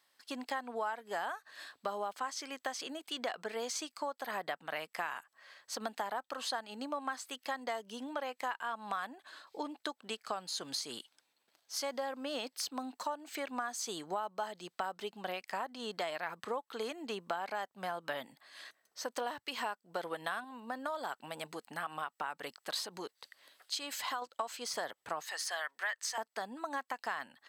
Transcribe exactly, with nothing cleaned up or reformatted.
meyakinkan warga bahwa fasilitas ini tidak beresiko terhadap mereka. Sementara perusahaan ini memastikan daging mereka aman untuk dikonsumsi. Cedar Meats mengkonfirmasi wabah di pabrik mereka di daerah Brooklyn di barat Melbourne, setelah pihak berwenang menolak menyebut nama pabrik tersebut. Chief Health Officer Profesor Brett Sutton mengatakan